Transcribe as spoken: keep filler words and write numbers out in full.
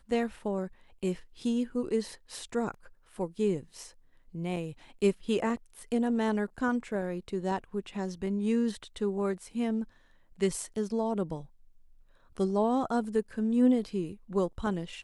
Therefore, if he who is struck forgives, nay, if he acts in a manner contrary to that which has been used towards him, this is laudable. The law of the community will punish